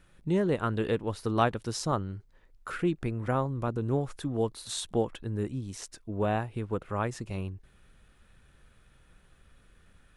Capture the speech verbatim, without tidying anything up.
Nearly under it was the light of the sun, creeping round by the north towards the spot in the east, where he would rise again.